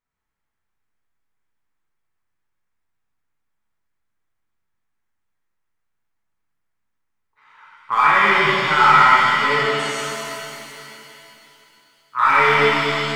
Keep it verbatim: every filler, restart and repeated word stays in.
I have this. I